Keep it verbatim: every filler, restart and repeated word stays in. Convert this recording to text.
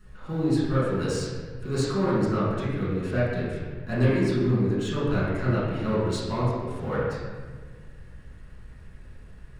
Wholly superfluous, for the scoring is not particularly effective, and there is a rumor that Chopin cannot be held responsible for it.